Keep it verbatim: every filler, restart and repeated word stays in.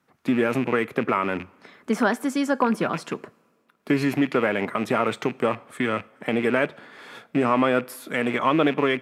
diversen Projekte planen. Das heißt, das ist ein Ganzjahresjob? Das ist mittlerweile ein Ganzjahresjob, ja, für einige Leute. Wir haben jetzt einige andere Projekte